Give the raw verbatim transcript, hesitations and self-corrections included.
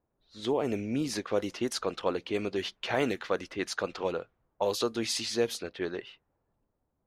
So eine miese Qualitätskontrolle käme durch keine Qualitätskontrolle, außer durch sich selbst natürlich.